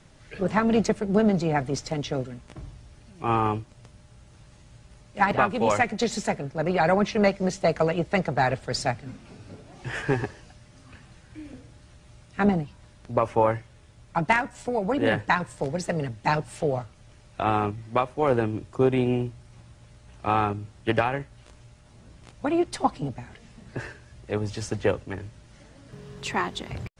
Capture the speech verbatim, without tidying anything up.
With how many different women do you have these ten children? Um, I, I'll give four. you a second, just a second. Let me, I don't want you to make a mistake. I'll let you think about it for a second. How many? About four. About four? What do you yeah. mean about four? What does that mean, about four? Um, about four of them, including um, your daughter. What are you talking about? It was just a joke, man. Tragic.